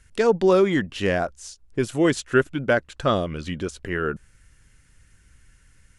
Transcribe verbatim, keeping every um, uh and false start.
Go blow your jets." His voice drifted back to Tom as he disappeared.